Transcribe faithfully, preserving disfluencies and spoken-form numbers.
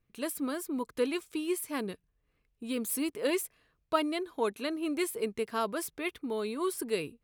ہوٹلس منٛز مختلف فیس ہٮ۪نہٕ، ییٚمہ سۭتۍ أسۍ پنٛنین ہوٹلن ہنٛدس انتخابس پٮ۪ٹھ مایوس گٔیہ۔